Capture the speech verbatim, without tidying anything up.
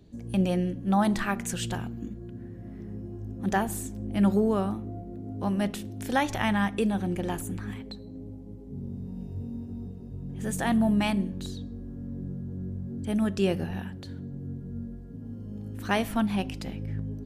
in den neuen Tag zu starten. Und das in Ruhe und mit vielleicht einer inneren Gelassenheit. Es ist ein Moment, der nur dir gehört. Frei von Hektik